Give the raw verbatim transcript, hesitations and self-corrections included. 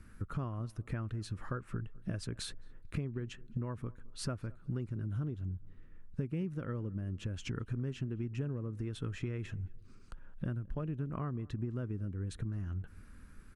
cause, the counties of Hertford, Essex, Cambridge, Norfolk, Suffolk, Lincoln, and Huntingdon, they gave the Earl of Manchester a commission to be general of the association, and appointed an army to be levied under his command.